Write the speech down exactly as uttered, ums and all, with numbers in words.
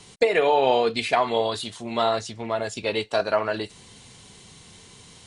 Però, diciamo, si fuma, si fuma una sigaretta tra una lezione